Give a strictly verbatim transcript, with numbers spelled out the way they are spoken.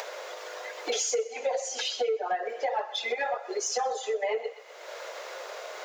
Il s'est diversifié dans la littérature, les sciences humaines